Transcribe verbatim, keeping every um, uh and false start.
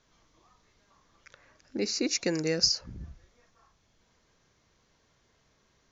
лисичкин лес